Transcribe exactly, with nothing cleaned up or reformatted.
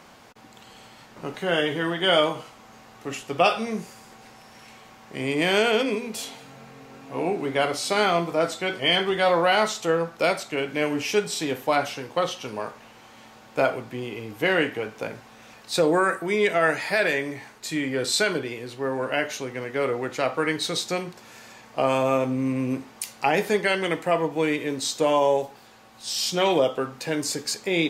Okay, here we go. Push the button. And, oh, we got a sound. That's good. And we got a raster. That's good. Now we should see a flashing question mark. That would be a very good thing. So we're, we are heading to Yosemite is where we're actually going to go to. Which operating system? Um, I think I'm going to probably install Snow Leopard ten six eight